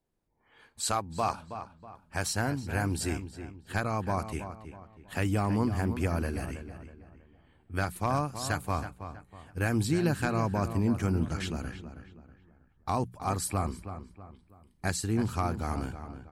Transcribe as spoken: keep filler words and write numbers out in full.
Sabbah, Həsən Rəmzi, Xərabati, Xəyyamın həmpiyalələri, Vəfa, Səfa, Rəmzi ilə Xərabatinin könüldaşları, Alp Arslan, Əsrin Xaqanı,